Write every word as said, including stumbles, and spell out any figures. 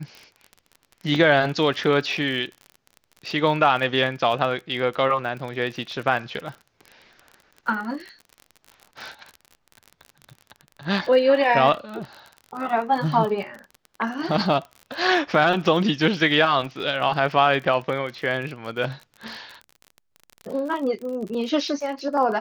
一个人坐车去西工大那边找他的一个高中男同学一起吃饭去了。啊？我有点，我有点问号脸啊。反正总体就是这个样子，然后还发了一条朋友圈什么的。那你你你是事先知道的